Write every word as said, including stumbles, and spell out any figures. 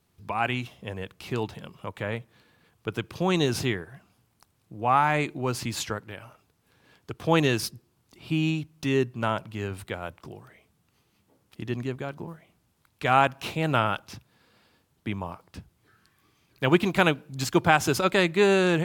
body and it killed him, okay? But the point is here, why was he struck down? The point is, he did not give God glory. He didn't give God glory. God cannot be mocked. Now, we can kind of just go past this. Okay, good.